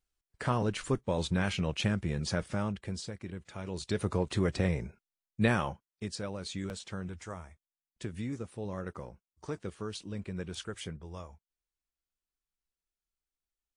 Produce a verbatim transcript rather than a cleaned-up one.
College football's national champions have found consecutive titles difficult to attain. Now, it's L S U's turn to try. To view the full article, click the first link in the description below.